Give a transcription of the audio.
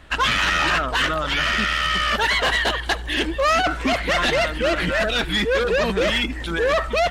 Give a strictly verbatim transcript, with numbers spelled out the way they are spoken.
No, no, no. O cara viu o Hitler.